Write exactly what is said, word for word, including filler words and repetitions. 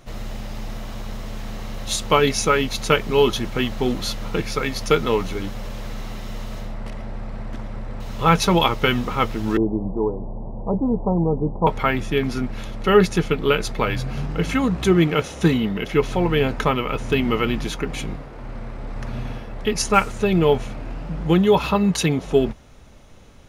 Space age technology, people. Space age technology. I tell you what I've been, have been really enjoying. I do the same when I do Carpathians and various different Let's Plays. If you're doing a theme, if you're following a kind of a theme of any description, it's that thing of when you're hunting for